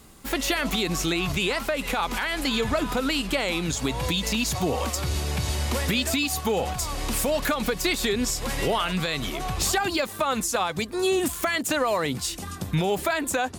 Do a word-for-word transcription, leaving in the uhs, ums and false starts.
For Champions League, the F A Cup and the Europa League games with B T Sport. B T Sport. Four competitions, one venue. Show your fun side with new Fanta Orange. More Fanta,